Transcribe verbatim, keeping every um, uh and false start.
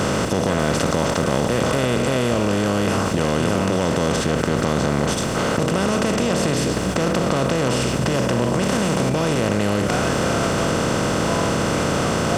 kokonaista kohtakalta. Ei, ei ollut jo ihan. Joo, joku puolitoista jotain semmoista. Mut mä en oikein tiedä siis, kertokaa te jos tiedätte, mut mitä niinku Bayern oikein